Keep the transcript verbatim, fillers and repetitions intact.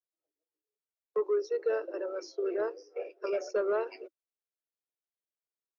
Muguziga arabasura abasaba